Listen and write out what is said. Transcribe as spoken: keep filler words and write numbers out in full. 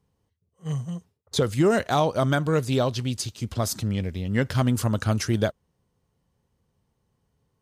Mm-hmm. So if you're a member of the L G B T Q plus community and you're coming from a country that